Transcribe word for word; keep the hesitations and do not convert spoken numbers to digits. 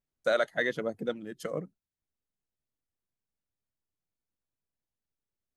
سألك حاجة شبه كده من الاتش ار؟